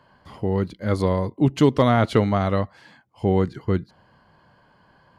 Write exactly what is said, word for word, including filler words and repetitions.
hogy ez az utcsó tanácsom mára, hogy, hogy